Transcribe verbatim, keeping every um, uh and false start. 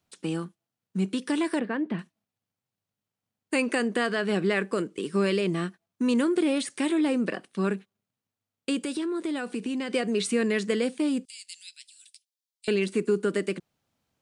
Veo. Me pica la garganta. Encantada de hablar contigo, Elena. Mi nombre es Caroline Bradford y te llamo de la oficina de admisiones del F I T de Nueva York, el Instituto de Tecnología.